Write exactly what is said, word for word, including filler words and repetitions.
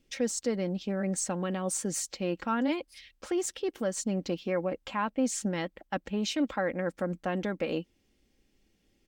interested in hearing someone else's take on it, please keep listening to hear what Kathy Smith, a patient partner from Thunder Bay,